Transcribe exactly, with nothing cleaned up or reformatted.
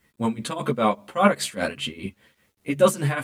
when we talk about product strategy, it doesn't have